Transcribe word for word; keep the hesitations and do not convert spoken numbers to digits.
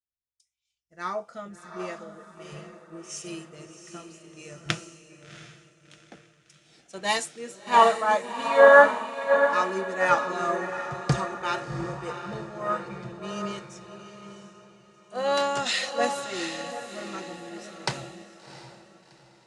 It all comes together with me. We'll see that it comes together. So that's this palette right here. I'll leave it out low. Talk about it a little bit more in a minute. Uh, let's see. What am I going to use?